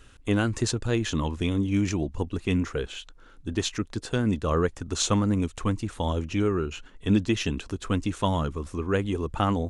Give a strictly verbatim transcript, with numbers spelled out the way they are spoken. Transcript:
In anticipation of the unusual public interest, the district attorney directed the summoning of twenty-five jurors in addition to the twenty-five of the regular panel.